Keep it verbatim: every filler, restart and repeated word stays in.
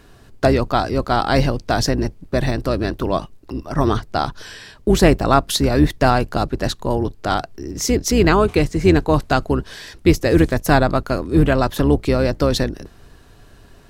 tai joka, joka aiheuttaa sen, että perheen toimeentulo romahtaa. Useita lapsia yhtä aikaa pitäisi kouluttaa. Si- siinä oikeasti siinä kohtaa, kun pistä, yrität saada vaikka yhden lapsen lukioon ja toisen